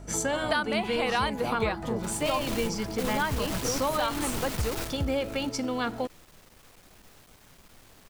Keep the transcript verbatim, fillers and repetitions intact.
também हैरान रह गया você em vez de te dar informações, quem de repente não